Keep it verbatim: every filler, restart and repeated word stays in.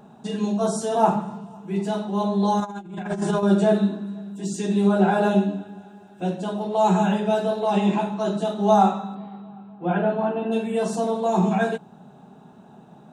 المقصرة بتقوى الله عز وجل في السر والعلن، فاتقوا الله عباد الله حق التقوى، واعلموا أن النبي صلى الله عليه وسلم